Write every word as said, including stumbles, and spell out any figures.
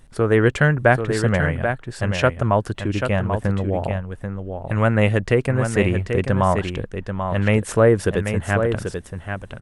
So they returned back, so to, Samaria, back to Samaria and shut the multitude, again, the multitude within, the again within the wall. And when they had taken and the city, they, they demolished it, they demolished and made slaves of its inhabitants. Of its inhabitants.